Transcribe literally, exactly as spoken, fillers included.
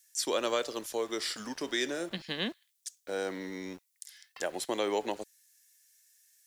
zu einer weiteren Folge Schlutobene. Mhm. Ähm, ja, muss man da überhaupt noch was